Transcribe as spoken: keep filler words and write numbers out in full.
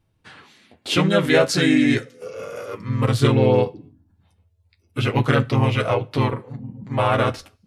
Čo mňa viacej e, mrzelo, že okrem toho, že autor má rád